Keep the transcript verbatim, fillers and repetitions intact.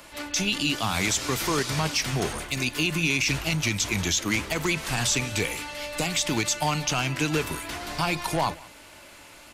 T E I is preferred much more in the aviation engines industry every passing day, thanks to its on-time delivery, high quality,